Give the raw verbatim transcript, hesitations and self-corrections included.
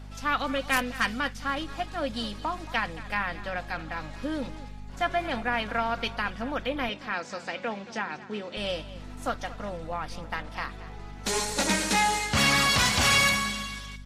ชาวอเมริกันหันมาใช้เทคโนโลยีป้องกันการโจรกรรมรังผึ้งจะเป็นอย่างไรรอติดตามทั้งหมดได้ในข่าวสดสายตรงจาก วี โอ เอ สดจากกรุงวอชิงตันค่ะ